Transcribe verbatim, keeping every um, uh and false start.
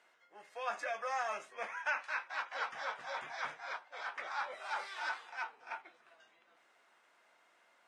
Um forte abraço!